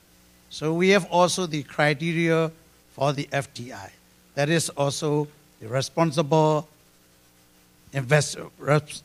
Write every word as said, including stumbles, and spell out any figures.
So we have also the criteria for the F D I. That is also the responsible investor,